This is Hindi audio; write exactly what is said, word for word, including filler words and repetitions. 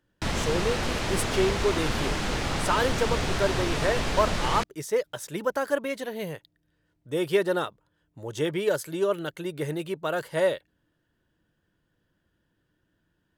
सोने की इस चेन को देखिए, सारी चमक उतर गई है और आप इसे असली बताकर बेच रहे हैं। देखिए जनाब, मुझे भी असली और नकली गहने की परख है।